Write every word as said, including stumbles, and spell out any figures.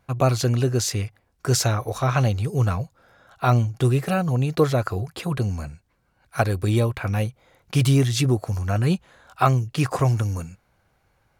बारजों लोगोसे गोसा अखा हानायनि उनाव, आं दुगैग्रा न'नि दरजाखौ खेवदोंमोन आरो बैयाव थानाय गिदिर जिबौखौ नुनानै आं गिख्रंदोंमोन।